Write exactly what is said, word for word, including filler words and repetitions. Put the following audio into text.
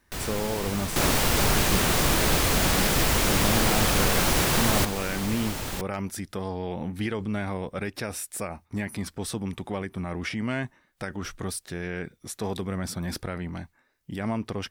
Co rovná sa. To znamená, že náhle my v rámci toho výrobného reťazca nejakým spôsobom tú kvalitu narušíme, tak už proste z toho dobré mäso nespravíme. Ja mám trošku